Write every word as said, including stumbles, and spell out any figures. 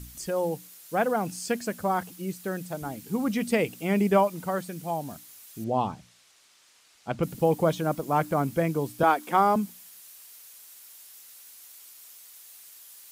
till right around six o'clock Eastern tonight. Who would you take? Andy Dalton, Carson Palmer. Why? I put the poll question up at locked on bengals dot com.